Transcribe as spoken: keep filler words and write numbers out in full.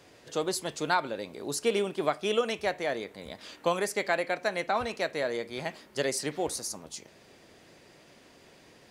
चौबीस में चुनाव लड़ेंगे, उसके लिए उनके वकीलों ने क्या तैयारियां की हैं, कांग्रेस के कार्यकर्ता नेताओं ने क्या तैयारियां की हैं, जरा इस रिपोर्ट से समझिए।